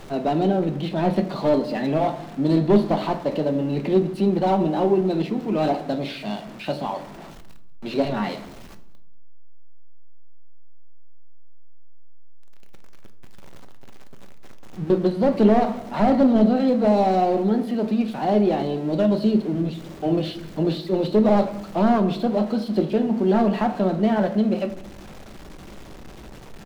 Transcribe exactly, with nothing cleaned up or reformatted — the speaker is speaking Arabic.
بامانه ما بتجيش معايا سكه خالص، يعني اللي هو من البوستر حتى كده، من الكريدت سين بتاعه، من اول ما بشوفه اللي هو لا ده مش مش هسمعه، مش جاي معايا. بالظبط، اللي هو عادي الموضوع يبقى رومانسي لطيف عادي، يعني الموضوع بسيط، ومش ومش ومش ومش تبقى اه مش تبقى قصه الفيلم كلها والحبكه مبنيه على اتنين بيحبوا.